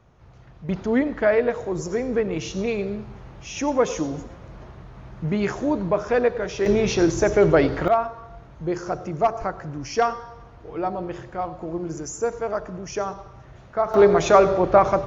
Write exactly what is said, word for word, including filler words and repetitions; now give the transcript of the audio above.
ביטויים כאלה חוזרים ונשנים שוב ושוב, בייחוד בחלק השני של ספר ויקרא, בחטיבת הקדושה, בעולם המחקר קוראים לזה ספר הקדושה. כך למשל פותחת